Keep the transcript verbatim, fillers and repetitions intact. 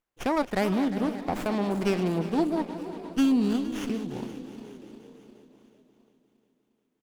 Сначала тройной взрост по самому древнему дубу и ничего.